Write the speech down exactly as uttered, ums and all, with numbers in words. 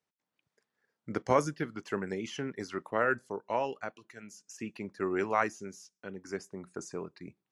The positive determination is required for all applicants seeking to relicense an existing facility.